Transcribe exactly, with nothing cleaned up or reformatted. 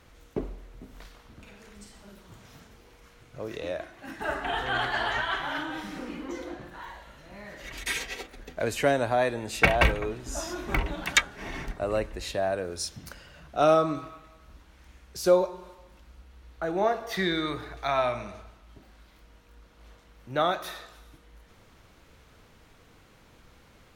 Oh, yeah. I was trying to hide in the shadows. I like the shadows. Um, so I want to um, not